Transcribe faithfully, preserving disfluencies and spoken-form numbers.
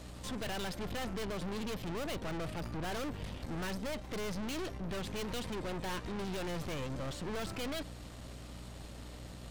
superar las cifras de dos mil diecinueve, cuando facturaron más de tres mil doscientos cincuenta millones de euros. Los que no